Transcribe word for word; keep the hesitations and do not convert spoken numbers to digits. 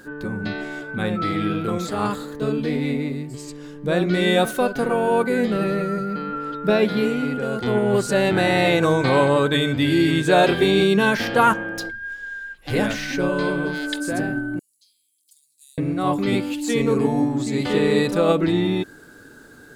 Achtung, mein Bildungsachterlis, weil mir Vertragene, weil jeder da seine Meinung hat in dieser Wiener Stadt. Herrschaftszeiten auch nichts in Ruhe sich etabliert.